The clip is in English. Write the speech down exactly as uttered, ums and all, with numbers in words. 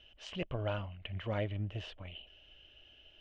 Slip around and drive him this way.